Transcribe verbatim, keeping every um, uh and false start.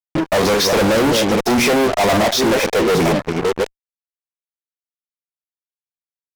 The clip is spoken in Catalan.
Els extremenys pugen a la màxima categoria.